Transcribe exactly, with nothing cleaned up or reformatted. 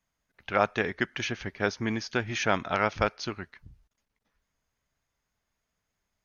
Trat der ägyptische Verkehrsminister Hisham Arafat zurück.